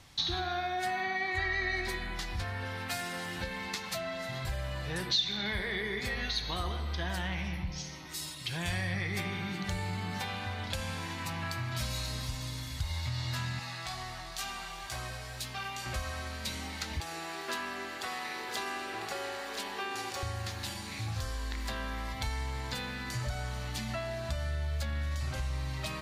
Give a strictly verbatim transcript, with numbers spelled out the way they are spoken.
Stay. It sure is Valentine's Day.